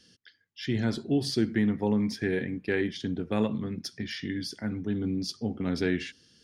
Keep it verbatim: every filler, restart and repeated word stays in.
She has also been a volunteer engaged in development issues and women's organization.